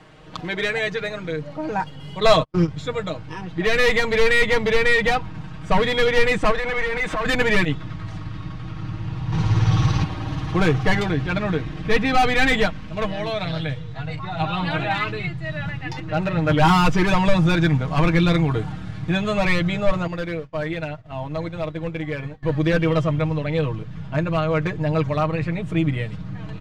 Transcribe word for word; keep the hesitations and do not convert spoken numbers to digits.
ബിരിയാണി കഴിച്ചിട്ട് എങ്ങനെയുണ്ട്? കൊള്ളോ? ഇഷ്ടപ്പെട്ടോ? ബിരിയാണി കഴിക്കാം, ബിരിയാണി കഴിക്കാം, ബിരിയാണി കഴിക്കാം. സൗജന്യ ബിരിയാണി, സൗജന്യ ബിരിയാണി, സൗജന്യ ബിരിയാണി. കൂടെ കേക്കോട് ചേട്ടനോട് ചേച്ചി വാ ബിരിയാണി കഴിക്കാം. നമ്മുടെ ഫോളോവറാണല്ലേ, കണ്ടിട്ടുണ്ടല്ലേ? ആ ശരി, നമ്മൾ സംസാരിച്ചിട്ടുണ്ട്. അവർക്ക് എല്ലാവരും കൂടെ ഇതെന്താണെന്നറിയാം, എബി എന്ന് പറഞ്ഞ നമ്മുടെ ഒരു പയ്യന ഒന്നാം കുറ്റി നടത്തിക്കൊണ്ടിരിക്കുകയായിരുന്നു. ഇപ്പൊ പുതിയതായിട്ട് ഇവിടെ സംരംഭം തുടങ്ങിയതുള്ളൂ. അതിന്റെ ഭാഗമായിട്ട് ഞങ്ങൾ കൊളാബറേഷനിൽ ഫ്രീ ബിരിയാണി